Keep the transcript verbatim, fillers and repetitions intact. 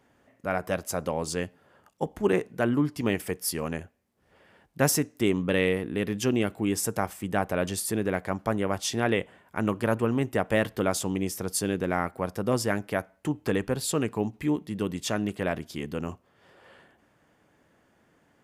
dalla terza dose oppure dall'ultima infezione. Da settembre le regioni a cui è stata affidata la gestione della campagna vaccinale hanno gradualmente aperto la somministrazione della quarta dose anche a tutte le persone con più di dodici anni che la richiedono.